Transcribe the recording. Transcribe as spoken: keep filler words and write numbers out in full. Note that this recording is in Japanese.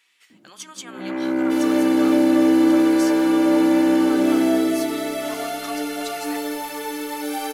後々あのヤマハから発売されたドラムです。完全にこっちですね。